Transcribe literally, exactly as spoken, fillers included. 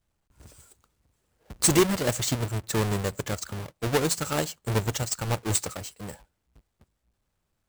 Zudem hatte er verschiedene Funktionen in der Wirtschaftskammer Oberösterreich und der Wirtschaftskammer Österreich inne.